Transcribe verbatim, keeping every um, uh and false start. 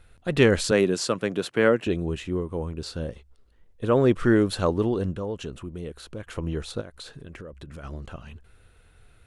I dare say it is something disparaging which you are going to say. It only proves how little indulgence we may expect from your sex, interrupted Valentine.